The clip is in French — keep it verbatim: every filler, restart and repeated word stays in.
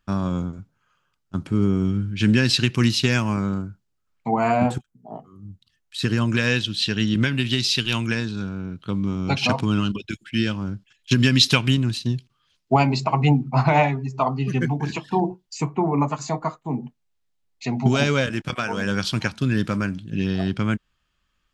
euh, un peu. euh, J'aime bien les séries policières, euh, Ouais, plutôt euh, séries anglaises ou séries, même les vieilles séries anglaises euh, comme euh, d'accord. Chapeau melon et boîte de cuir. euh. J'aime bien Mister Bean aussi. Ouais, Mister Bean, ouais, Mister Bean, j'aime beaucoup, surtout, surtout la version cartoon. J'aime Ouais, beaucoup. ouais, elle est pas mal. Ouais, la version cartoon, elle est pas mal. Elle est, elle est pas mal.